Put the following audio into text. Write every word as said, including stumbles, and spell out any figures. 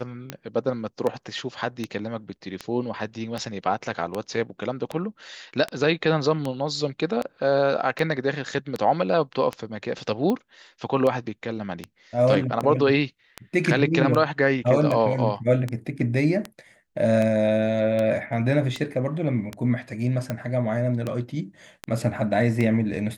مثلا بدل ما تروح تشوف حد يكلمك بالتليفون وحد يجي مثلا يبعت لك على الواتساب والكلام ده كله، لا زي كده نظام منظم كده، آه، اكنك داخل خدمة عملاء بتقف في مكان في طابور، فكل واحد بيتكلم عليه. اقول طيب لك انا برضو ايه، التيكت خلي الكلام دي، رايح جاي كده. هقول لك اه هقول لك اه هقول لك التيكت دي. آه، احنا عندنا في الشركه برضو لما بنكون محتاجين مثلا حاجه معينه من الاي تي، مثلا حد عايز يعمل